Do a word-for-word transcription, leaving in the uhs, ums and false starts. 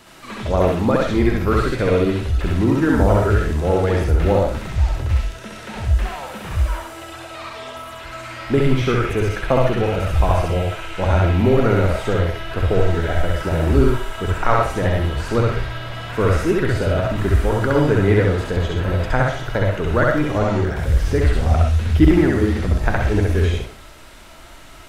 allowing much needed versatility to move your monitor in more ways than one. Making sure it's as comfortable as possible while having more than enough strength to hold your F X nine loop without snagging or slipping. For a sleeker setup, you could forego the NATO extension and attach the clamp directly onto your F X six rod, keeping your rig compact and efficient.